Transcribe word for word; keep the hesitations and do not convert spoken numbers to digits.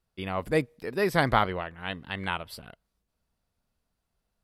You know, if they if they sign Bobby Wagner, I'm I'm not upset.